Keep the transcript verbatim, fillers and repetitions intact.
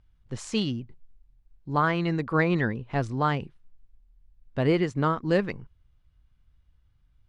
The seed, lying in the granary, has life, but it is not living.